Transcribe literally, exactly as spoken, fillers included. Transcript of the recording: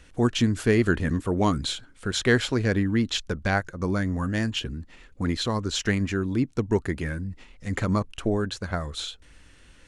Fortune favored him for once, for scarcely had he reached the back of the Langmore mansion when he saw the stranger leap the brook again and come up towards the house.